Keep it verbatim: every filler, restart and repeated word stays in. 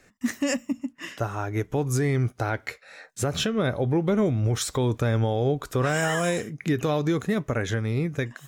Tak, je podzim, tak začneme obľúbenou mužskou témou, ktorá je ale, je to audiokniha pre ženy, tak